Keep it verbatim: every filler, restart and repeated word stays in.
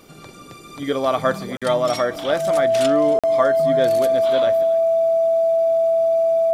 You get a lot of hearts if you draw a lot of hearts. Last time I drew hearts, you guys witnessed it. I